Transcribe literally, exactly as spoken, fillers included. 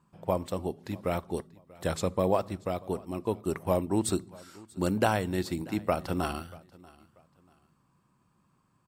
ความสงบที่ปรากฏจากสภาวะที่ปรากฏมันก็เกิดความรู้สึกเหมือนได้ในสิ่งที่ปรารถนา